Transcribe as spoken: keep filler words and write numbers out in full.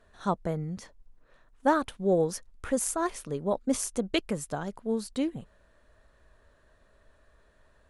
happened. That was precisely what Mister Bickersdyke was doing.